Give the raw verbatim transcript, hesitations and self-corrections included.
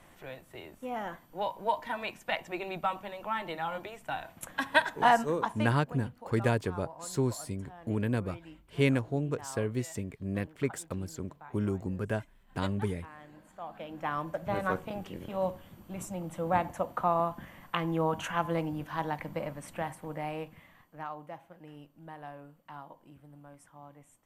influences. Yeah. What what can we expect? Are we going to be bumping and grinding R and B style? um, Nahakna khoidajaba so sing unanaba hena hongba service sing Netflix amasung Hulu gumbada tangba yai. Start getting down, but then I think if you're listening to Ragtop Car and you're traveling and you've had like a bit of a stressful day, that will definitely mellow out even the most hardest